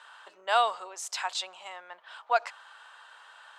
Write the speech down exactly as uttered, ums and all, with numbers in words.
would know who was touching him and what